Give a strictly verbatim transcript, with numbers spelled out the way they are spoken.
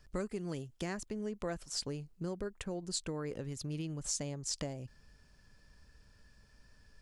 Brokenly, gaspingly, breathlessly, Milberg told the story of his meeting with Sam Stay.